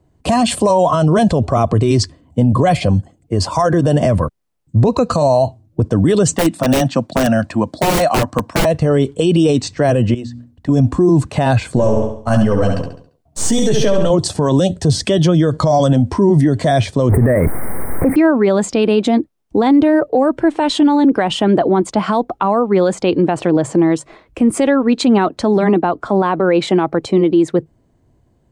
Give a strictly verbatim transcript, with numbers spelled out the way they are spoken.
Cash flow on rental properties in Gresham is harder than ever. Book a call with the Real Estate Financial Planner to apply our proprietary eighty-eight strategies to improve cash flow on your rental. See the show notes for a link to schedule your call and improve your cash flow today. If you're a real estate agent, lender, or professional in Gresham that wants to help our real estate investor listeners, consider reaching out to learn about collaboration opportunities with